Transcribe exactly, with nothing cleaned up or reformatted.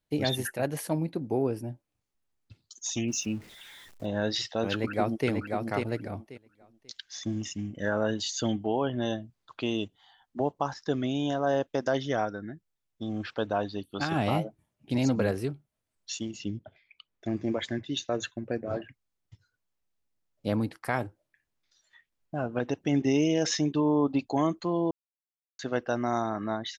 E as estradas são muito boas, né? Sim, sim. É, as estradas É legal ter um legal carro legal. Sim, sim. Elas são boas, né? Porque boa parte também ela é pedagiada, né? Tem uns pedágios aí que você ah, paga. É? Que nem sim. No Brasil? Sim, sim. Então tem bastante estradas com pedágio. E é muito caro? Ah, vai depender, assim, do, de quanto você vai estar na, na